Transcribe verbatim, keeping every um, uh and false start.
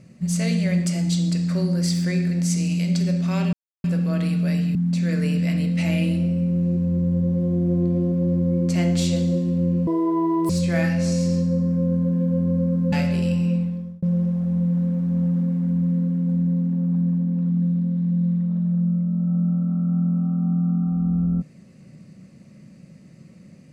And setting your intention to pull this frequency into the part of the body where you to relieve any pain, tension, stress, anxiety.